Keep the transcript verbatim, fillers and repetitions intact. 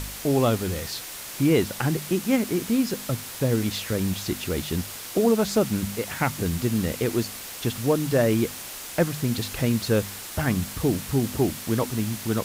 all over this. He is, and it, yeah, it is a very strange situation. All of a sudden, it happened, didn't it? It was just one day, everything just came to bang, pull, pull, pull. We're not going to, we're not